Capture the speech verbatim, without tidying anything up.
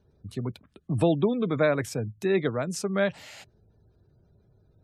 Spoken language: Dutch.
Je moet voldoende beveiligd zijn tegen ransomware.